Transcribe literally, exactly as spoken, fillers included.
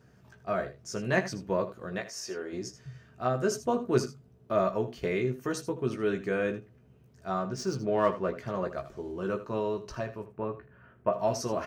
All right, so next book or next series. Uh, this book was uh, okay. First book was really good. Uh, this is more of like kind of like a political type of book, but also